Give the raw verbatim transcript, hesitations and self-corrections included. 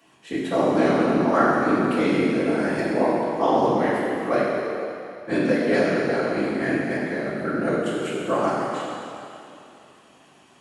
She told them and Mark and Katie that I had walked all the way from Clayton, and they gathered about me and picked out her notes of surprise.